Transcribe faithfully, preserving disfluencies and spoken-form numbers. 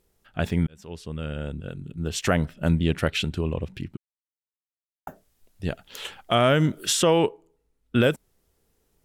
I think that's also the, the, the strength and the attraction to a lot of people. Yeah. Um, so let's